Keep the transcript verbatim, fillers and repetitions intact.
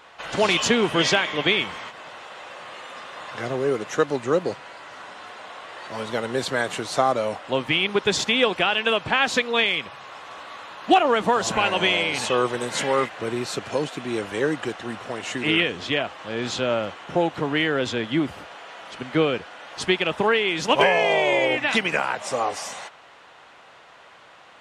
twenty-two for Zach LaVine. Got away with a triple dribble. Oh, he's got a mismatch with Sato. LaVine with the steal, got into the passing lane. What a reverse oh, by LaVine. Serving and swerve, but he's supposed to be a very good three-point shooter. He is, yeah. His uh, pro career as a youth, it's been good. Speaking of threes, LaVine! Oh, give me the hot sauce.